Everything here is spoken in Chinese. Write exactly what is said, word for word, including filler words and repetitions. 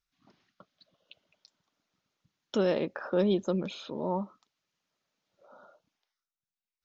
对，可以这么说。